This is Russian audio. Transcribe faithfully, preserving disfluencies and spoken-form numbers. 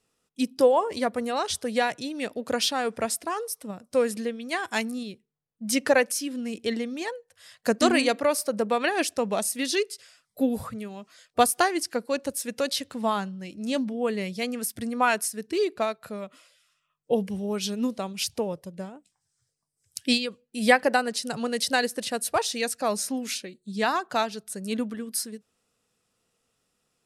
И то я поняла, что я ими украшаю пространство, то есть для меня они декоративный элемент, который mm-hmm. я просто добавляю, чтобы освежить кухню, поставить какой-то цветочек в ванной, не более. Я не воспринимаю цветы как, о боже, ну там что-то, да. И я, когда начина... мы начинали встречаться с Пашей, я сказала, слушай, я, кажется, не люблю цветы.